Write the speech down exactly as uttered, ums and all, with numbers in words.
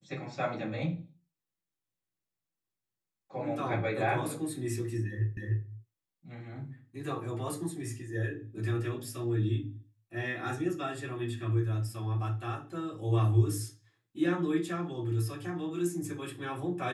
Você consome também? Como um Então, eu carboidrato? posso consumir se eu quiser. Uhum. Então, eu posso consumir se quiser, eu tenho até a opção ali. É, as minhas bases geralmente de carboidrato são a batata ou arroz, e à noite a abóbora. Só que a abóbora, assim, você pode comer à vontade.